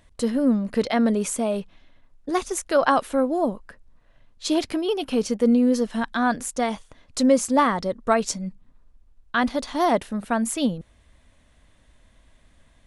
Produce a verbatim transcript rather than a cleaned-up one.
To whom could Emily say, "Let us go out for a walk"? She had communicated the news of her aunt's death to Miss Ladd at Brighton, and had heard from Francine.